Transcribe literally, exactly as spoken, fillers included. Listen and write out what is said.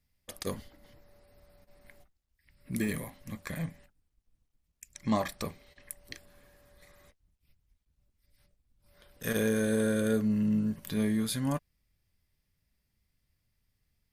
Morto. Vivo, ok. Morto. Ehm, vivo sei morto.